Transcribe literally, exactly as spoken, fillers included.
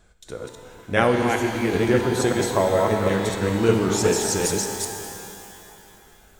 does. Now we just need to get a different sickness call out in there to deliver cysts.